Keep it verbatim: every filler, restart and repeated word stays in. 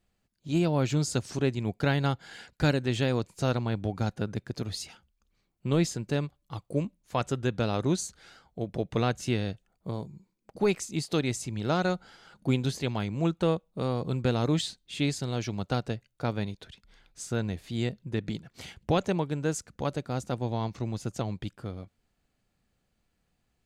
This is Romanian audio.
Ei au ajuns să fure din Ucraina, care deja e o țară mai bogată decât Rusia. Noi suntem acum, față de Belarus, o populație uh, cu ex- istorie similară, cu industrie mai multă uh, în Belarus și ei sunt la jumătate ca venituri. Să ne fie de bine. Poate mă gândesc, poate că asta vă va înfrumuseța un pic uh,